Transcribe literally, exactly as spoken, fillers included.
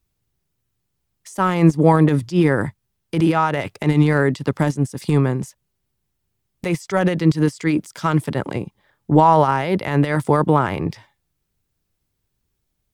Signs warned of deer, idiotic and inured to the presence of humans. They strutted into the streets confidently, wall-eyed and therefore blind.